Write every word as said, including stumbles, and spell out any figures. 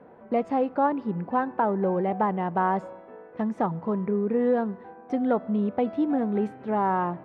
และใช้ก้อนหินขว้างเปาโลและบานาบัสทั้งสองคนรู้เรื่องจึงหลบหนีไปที่เมืองลิสตรา